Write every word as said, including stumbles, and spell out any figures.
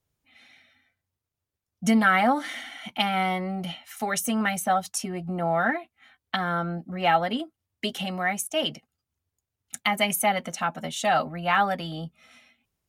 denial and forcing myself to ignore um, reality became where I stayed. As I said at the top of the show, reality